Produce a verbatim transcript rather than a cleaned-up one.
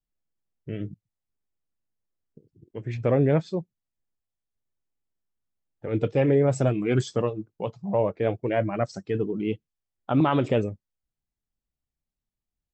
مم. وفي الشطرنج نفسه. طب انت بتعمل ايه مثلا من غير الشطرنج في وقت فراغك كده، بتكون قاعد مع نفسك كده تقول ايه اما اعمل كذا؟